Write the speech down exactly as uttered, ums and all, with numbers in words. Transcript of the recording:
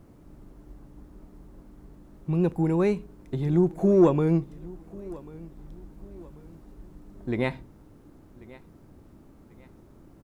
มึงกับกูนะเว้ยไอ้รูปคู่อ่ะมึงหรือไง